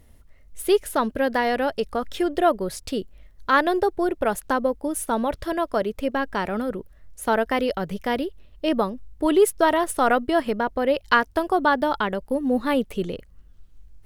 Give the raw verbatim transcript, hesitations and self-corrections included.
ଶିଖ୍ ସମ୍ପ୍ରଦାୟର ଏକ କ୍ଷୁଦ୍ର ଗୋଷ୍ଠୀ ଆନନ୍ଦପୁର ପ୍ରସ୍ତାବକୁ ସମର୍ଥନ କରିଥିବା କାରଣରୁ ସରକାରୀ ଅଧିକାରୀ ଏବଂ ପୁଲିସ ଦ୍ୱାରା ଶରବ୍ୟ ହେବା ପରେ ଆତଙ୍କବାଦ ଆଡ଼କୁ ମୁହାଁଇଥିଲେ ।